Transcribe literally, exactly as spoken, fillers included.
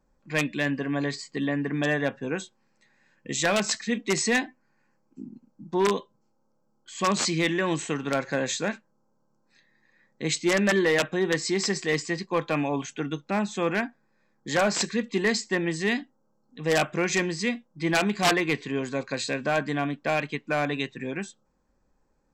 renklendirmeler, stillendirmeler yapıyoruz. JavaScript ise bu son sihirli unsurdur arkadaşlar. H T M L ile yapıyı ve C S S ile estetik ortamı oluşturduktan sonra JavaScript ile sitemizi veya projemizi dinamik hale getiriyoruz arkadaşlar. Daha dinamik, daha hareketli hale getiriyoruz.